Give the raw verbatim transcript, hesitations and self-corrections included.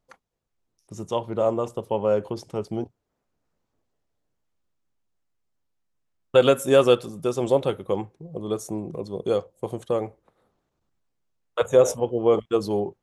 Das ist jetzt auch wieder anders. Davor war ja größtenteils München. Seit letztem Jahr, seit, der ist am Sonntag gekommen. Also letzten, also ja, vor fünf Tagen. Als die erste Woche war wieder so